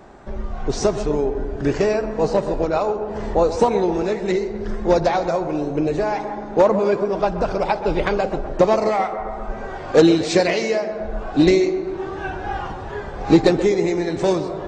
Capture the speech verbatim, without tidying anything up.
استبشروا بخير وصفقوا له وصلوا من اجله ودعوا له بالنجاح، وربما يكونوا قد دخلوا حتى في حملات التبرع الشرعيه لتمكينه من الفوز